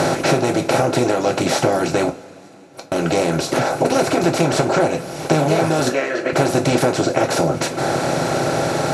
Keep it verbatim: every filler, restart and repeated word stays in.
Should they be counting their lucky stars they won games? But let's give the team some credit. They won those games because the defense was excellent.